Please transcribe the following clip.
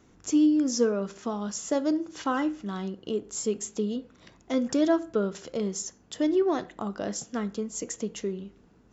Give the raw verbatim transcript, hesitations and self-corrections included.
T zero four seven five nine eight six D and Date of birth IS twenty one August nineteen sixty three